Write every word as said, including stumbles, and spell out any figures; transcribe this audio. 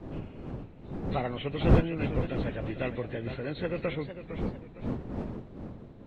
Para nosotros ha tenido una importancia capital, porque a diferencia de otras